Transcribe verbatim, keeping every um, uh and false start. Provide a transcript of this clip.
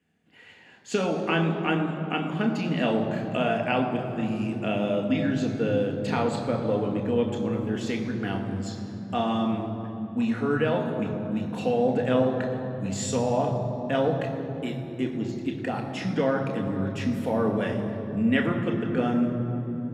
So I'm I'm I'm hunting elk uh, out with the uh, leaders of the Taos Pueblo when we go up to one of their sacred mountains. Um, we heard elk, we we called elk, we saw elk. It it was it got too dark and we were too far away. Never put the gun